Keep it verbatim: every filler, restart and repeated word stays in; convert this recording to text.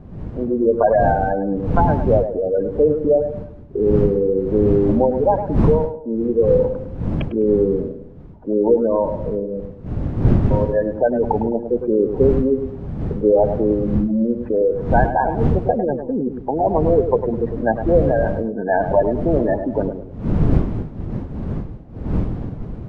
un vídeo para infancia y adolescencia, eh, de humor gráfico, un libro que, que bueno, eh, organizando como una especie de serie de hace muchos años, muchos años, sí, pongámoslo, porque nació en la, en la cuarentena, así cuando